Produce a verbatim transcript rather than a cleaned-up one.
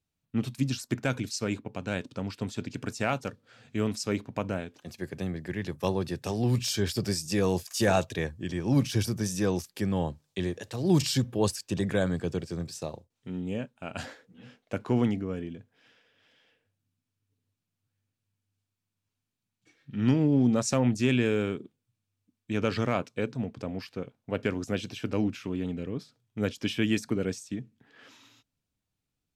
Ну, тут, видишь, спектакль в своих попадает, потому что он все-таки про театр, и он в своих попадает. А тебе когда-нибудь говорили: Володя, это лучшее, что ты сделал в театре, или лучшее, что ты сделал в кино, или это лучший пост в Телеграме, который ты написал? Не, а такого не говорили. Ну, на самом деле, я даже рад этому, потому что, во-первых, значит, еще до лучшего я не дорос, значит, еще есть куда расти.